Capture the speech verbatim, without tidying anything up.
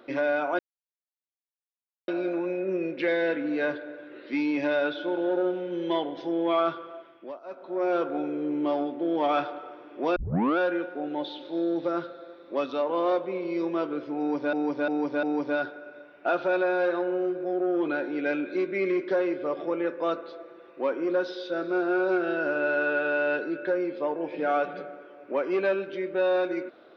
فيها عين جارية فيها سرر مرفوعة وأكواب موضوعة ونمارق مصفوفة وزرابي مبثوثة أفلا ينظرون إلى الإبل كيف خلقت وإلى السماء كيف رفعت وإلى الجبال